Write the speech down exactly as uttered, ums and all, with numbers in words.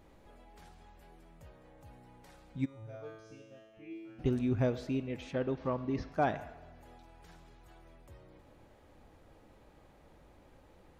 You haven't seen a tree until you have seen its shadow from the sky.